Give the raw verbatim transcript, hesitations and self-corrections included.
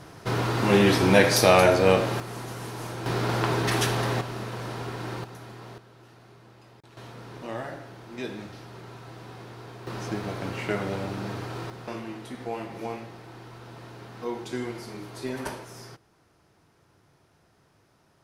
I'm going to use the next size up. Alright, I'm getting, let's see if I can show that on there. I'm using two point one oh two and some tenths.